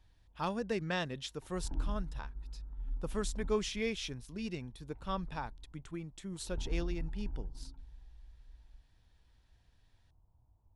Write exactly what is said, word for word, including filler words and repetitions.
How had they managed the first contact, the first negotiations leading to the compact between two such alien peoples?